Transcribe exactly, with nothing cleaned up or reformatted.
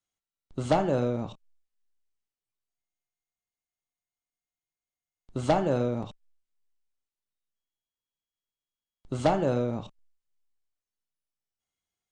valeur, valeur, valeur.